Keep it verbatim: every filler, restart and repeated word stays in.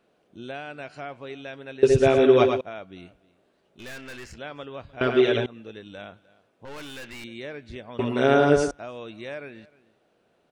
لا نخاف إلا من الإسلام الوهابي، لأن الإسلام الوهابي الحمد لله هو الذي يرجع الناس أو يرجع